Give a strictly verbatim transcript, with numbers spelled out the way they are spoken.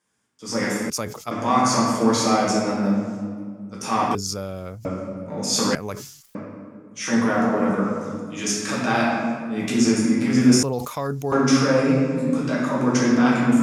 So it's like a It's like a box on four sides, and then the the top is, uh, all yeah, like shrink wrap or whatever. You just cut that, and it gives it it gives you this little cardboard tray. You can put that cardboard tray back in the